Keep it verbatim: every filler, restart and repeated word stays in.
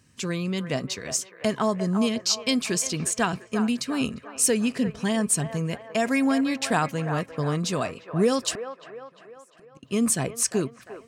dream adventures, and all the niche, interesting stuff in between, so you can plan something that everyone you're traveling with will enjoy. Real tr- Inside Scoop.